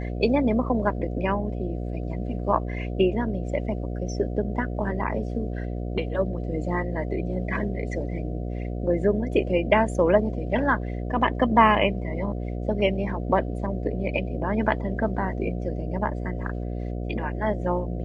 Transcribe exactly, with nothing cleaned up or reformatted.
Ít nhất nếu mà không gặp được nhau thì phải nhắn, phải gọi. Ý là mình sẽ phải có cái sự tương tác qua lại, chứ để lâu một thời gian là tự nhiên thân lại trở thành người dưng á. Chị thấy đa số là như thế, nhất là các bạn cấp ba em thấy không? Sau khi em đi học bận xong tự nhiên em thấy bao nhiêu bạn thân cấp ba tự nhiên trở thành các bạn xa lạ. Chị đoán là do mình